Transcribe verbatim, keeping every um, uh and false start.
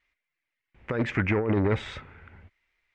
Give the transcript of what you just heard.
Thanks for joining us.